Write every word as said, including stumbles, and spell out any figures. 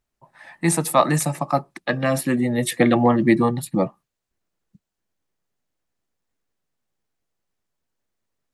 ليست ف... ليس فقط الناس الذين يتكلمون بدون خبرة.